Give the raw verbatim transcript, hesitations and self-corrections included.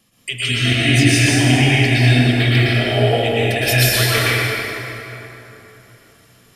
It remains only